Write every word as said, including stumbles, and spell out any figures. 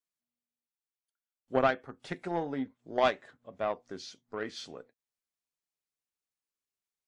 What I particularly like about this bracelet